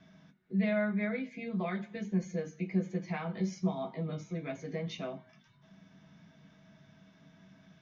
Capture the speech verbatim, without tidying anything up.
There are very few large businesses because the town is small and mostly residential.